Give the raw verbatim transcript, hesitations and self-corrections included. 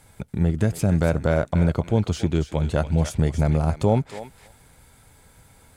még decemberben, aminek a pontos időpontját most még nem látom,